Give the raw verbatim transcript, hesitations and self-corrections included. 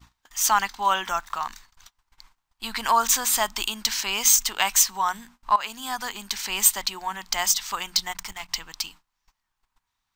sonic world dot com. You can also set the interface to X one or any other interface that you want to test for internet connectivity.